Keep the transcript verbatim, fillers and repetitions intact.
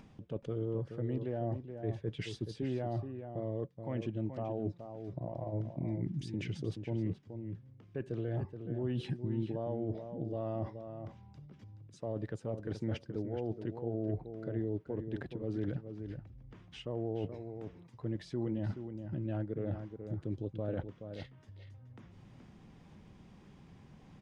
toată familia, trei fete și soția, coincidental, sincer să spun, fetele lui umblau la sala de cățărat care se numește The Wall, tricou care eu îl port de câteva zile. Așa o conexiune neagră întâmplătoare.